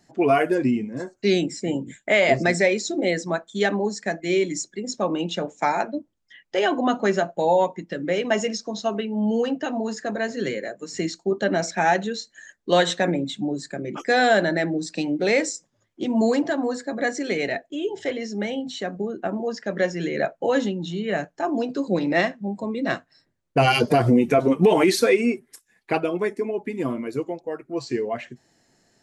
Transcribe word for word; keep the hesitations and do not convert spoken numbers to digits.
popular dali, né? Sim, sim. É, mas é isso mesmo. Aqui a música deles, principalmente, é o fado. Tem alguma coisa pop também, mas eles consomem muita música brasileira. Você escuta nas rádios, logicamente, música americana, né, música em inglês e muita música brasileira. E, infelizmente, a, a música brasileira hoje em dia está muito ruim, né? Vamos combinar. Tá, tá ruim, tá bom. Bom, isso aí, cada um vai ter uma opinião, mas eu concordo com você. Eu acho que